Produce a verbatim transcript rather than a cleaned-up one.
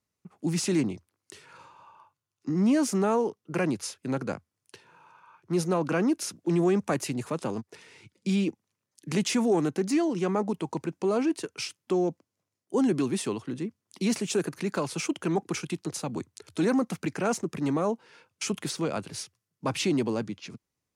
увеселений. Не знал границ иногда. Не знал границ, у него эмпатии не хватало. И для чего он это делал, я могу только предположить, что он любил веселых людей. И если человек откликался шуткой, мог пошутить над собой, то Лермонтов прекрасно принимал шутки в свой адрес. Вообще не был обидчив.